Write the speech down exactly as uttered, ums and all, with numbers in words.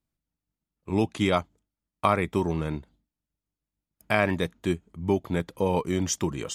Lukija Ari Turunen. Äänitetty BookNet Oy:n studiosta.